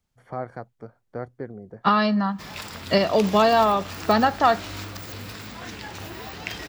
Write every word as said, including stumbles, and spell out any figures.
Fark attı. dört bir miydi? Aynen. E, o bayağı ben hatta